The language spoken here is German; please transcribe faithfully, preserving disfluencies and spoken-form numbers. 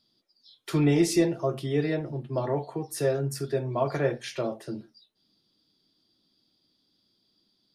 Tunesien, Algerien und Marokko zählen zu den Maghreb-Staaten.